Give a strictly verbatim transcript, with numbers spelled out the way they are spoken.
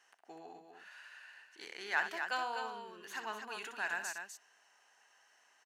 이 안타까운 상황을 뭐 이루 말할